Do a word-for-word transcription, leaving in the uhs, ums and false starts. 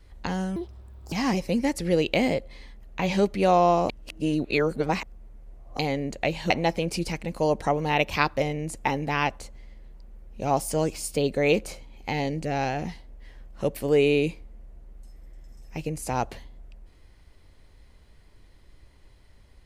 Um, yeah, I think that's really it. I hope y'all and I hope that nothing too technical or problematic happens and that y'all still stay great, and uh, hopefully I can stop